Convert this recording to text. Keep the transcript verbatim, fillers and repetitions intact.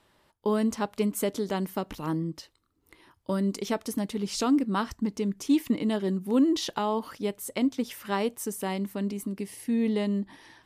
und habe den Zettel dann verbrannt. Und ich habe das natürlich schon gemacht mit dem tiefen inneren Wunsch, auch jetzt endlich frei zu sein von diesen Gefühlen,